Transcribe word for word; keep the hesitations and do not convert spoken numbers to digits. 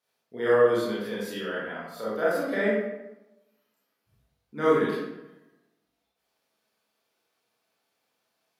We are losing to Tennessee right now, so that's okay. Noted.